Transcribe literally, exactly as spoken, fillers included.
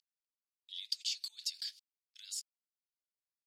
Летучий котик. Раз.